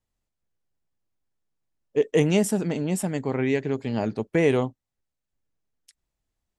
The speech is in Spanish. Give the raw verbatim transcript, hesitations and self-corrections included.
E- En esa, en esa me correría creo que en alto, pero